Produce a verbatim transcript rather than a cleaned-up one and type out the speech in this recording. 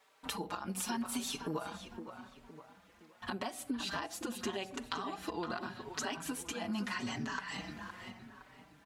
Oktober um zwanzig Uhr. Am besten schreibst du es direkt auf oder trägst es dir in den Kalender ein.